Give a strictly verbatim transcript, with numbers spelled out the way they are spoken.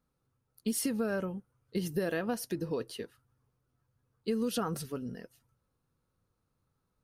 І сіверу, й дерева з-під готів, і лужан звольнив.